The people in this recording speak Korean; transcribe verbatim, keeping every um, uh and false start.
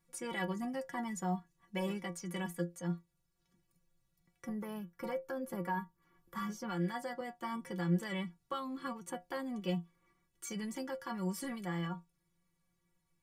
라고 생각하면서 매일같이 들었었죠. 근데 그랬던 제가 다시 만나자고 했던 그 남자를 뻥 하고 찾다는 게 지금 생각하면 웃음이 나요.